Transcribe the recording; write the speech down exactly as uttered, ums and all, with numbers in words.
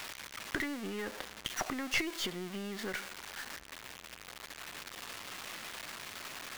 Привет. Включи телевизор.